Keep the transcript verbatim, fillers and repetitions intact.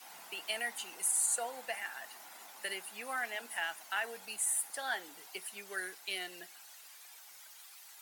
The energy is so bad that if you are an empath, I would be stunned if you were in